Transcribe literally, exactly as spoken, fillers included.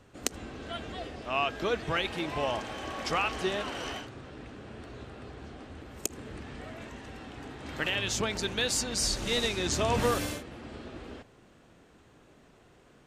Uh, good breaking ball. Dropped in. Hernandez swings and misses. Inning is over.